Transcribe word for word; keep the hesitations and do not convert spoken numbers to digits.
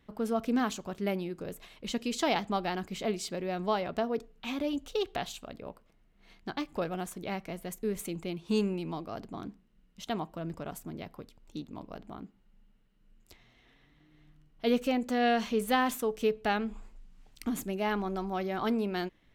aki másokat lenyűgöz, és aki saját magának is elismerően vallja be, hogy erre én képes vagyok. Na, ekkor van az, hogy elkezdesz őszintén hinni magadban. És nem akkor, amikor azt mondják, hogy higgy magadban. Egyébként egy zárszóképpen azt még elmondom, hogy annyi ment